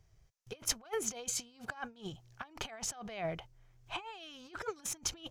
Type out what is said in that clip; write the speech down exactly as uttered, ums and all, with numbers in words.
It's Wednesday, so you've got me. I'm Carousel Baird. Hey, you can listen to me